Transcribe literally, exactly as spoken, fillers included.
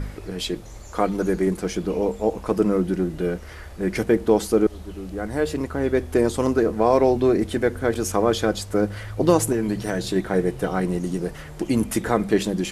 şey, karnında bebeğin taşıdı, o, o kadın öldürüldü, e, köpek dostları öldürüldü. Yani her şeyini kaybetti. En sonunda var olduğu ekibe karşı savaş açtı. O da aslında elindeki her şeyi kaybetti aynı eli gibi. Bu intikam peşine düşmüş.